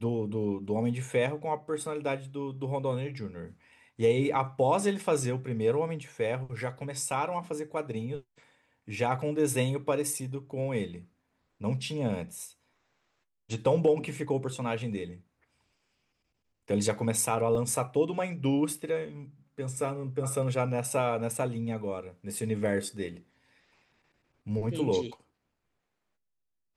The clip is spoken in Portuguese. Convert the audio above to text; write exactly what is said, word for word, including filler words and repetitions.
do, do, do Homem de Ferro com a personalidade do, do Ron Downey júnior E aí, após ele fazer o primeiro Homem de Ferro, já começaram a fazer quadrinhos já com um desenho parecido com ele. Não tinha antes. De tão bom que ficou o personagem dele. Então eles já começaram a lançar toda uma indústria em- pensando, pensando já nessa, nessa linha agora, nesse universo dele. Muito Entendi. louco.